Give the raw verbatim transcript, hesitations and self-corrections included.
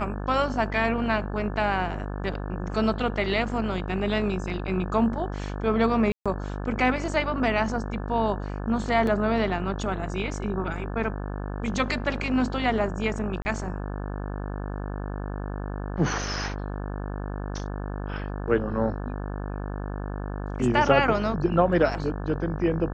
puedo sacar una cuenta de- con otro teléfono y tenerla en mi, cel- en mi compu, pero luego me dijo, porque a veces hay bomberazos tipo, no sé, a las nueve de la noche o a las diez y digo, ay, pero pues, yo qué tal que no estoy a las diez en mi casa. Uf, bueno, no. Y Está dices, ah, raro, pues, ¿no? yo- no, Como mira, actuar. yo, yo te entiendo